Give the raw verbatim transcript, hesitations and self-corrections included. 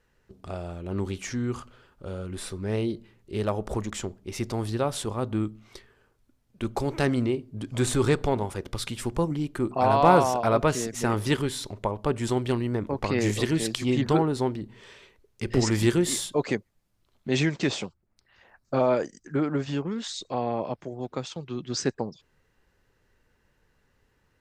euh, la nourriture, euh, le sommeil et la reproduction. Et cette envie-là sera de, de contaminer, de, de se répandre en fait. Parce qu'il ne faut pas oublier qu'à la base, à la Ah, ok, base c'est c'est un mais... virus. On ne parle pas du zombie en lui-même, on Ok, parle du virus ok. Du qui coup, est il dans veut... le zombie. Et pour Est-ce le qu'il... il- virus, Ok, mais j'ai une question. Euh, le, le virus a, a pour vocation de, de s'étendre.